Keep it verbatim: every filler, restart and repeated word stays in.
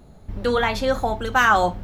ดูรายชื่อครบหรือเปล่า